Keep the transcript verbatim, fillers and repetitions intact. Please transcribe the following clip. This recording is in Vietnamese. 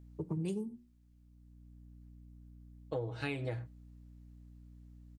của Quảng Ninh. Ồ hay nhỉ.